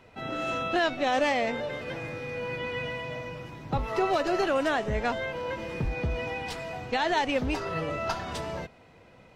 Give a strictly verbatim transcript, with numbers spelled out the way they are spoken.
प्यारा है। अब चुप हो जाओ, मुझे रोना आ जाएगा। याद आ रही है अम्मी।